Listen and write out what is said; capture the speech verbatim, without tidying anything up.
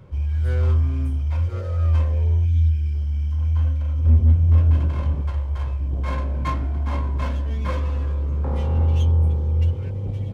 Ähm...